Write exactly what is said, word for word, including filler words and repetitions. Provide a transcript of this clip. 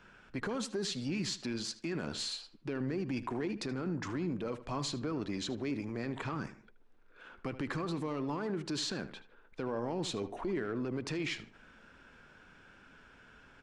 Because this yeast is in us, there may be great and undreamed of possibilities awaiting mankind. But because of our line of descent, there are also queer limitations.